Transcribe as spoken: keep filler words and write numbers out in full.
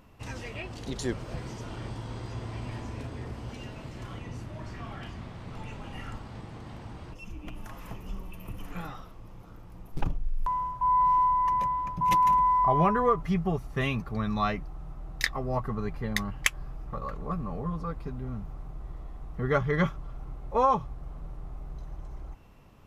Have a great day. You too. I wonder what people think when, like, I walk up with the camera. Probably like, what in the world is that kid doing? Here we go, here we go. Oh!